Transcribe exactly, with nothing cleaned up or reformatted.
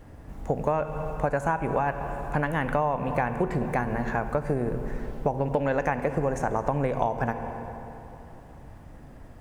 ผมก็พอจะทราบอยู่ว่าพนักงานก็มีการพูดถึงกันนะครับก็คือบอกตรงๆเลยละกันก็คือบริษัทเราต้องเลย์ออฟพนัก